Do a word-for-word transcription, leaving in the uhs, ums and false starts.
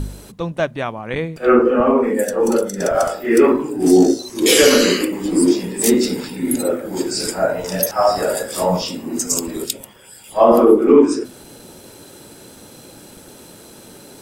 သုံးသပ်ပြပါတယ်အဲ့တော့ကျွန်တော်တို့အနေနဲ့သုံးသပ်ပြတာဒီလိုကိုဒီအမှန်တကယ်ကိုရှင်ဒီနေ့ချင်းကြီးတော့ဒီစကားအနေနဲ့ထားပြတဲ့အကြောင်းရှိဘူးကျွန်တော်တို့ပြောအော်ဆိုဒီလို